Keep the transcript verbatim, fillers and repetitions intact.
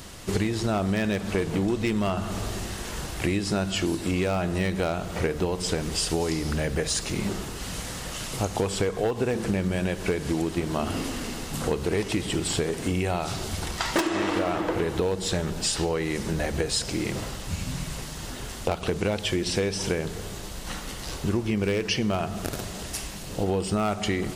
Prizna mene pred ljudima, priznaću i ja njega pred Ocem svojim nebeskim. Ako se odrekne mene pred ljudima, odreći ću se i ja njega pred Ocem svojim nebeskim. Dakle, braćo i sestre, drugim rečima, ovo znači